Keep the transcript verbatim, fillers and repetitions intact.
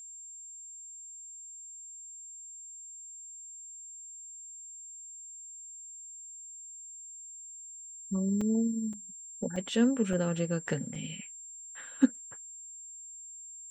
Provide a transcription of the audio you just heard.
哦，我还真不知道这个梗哎。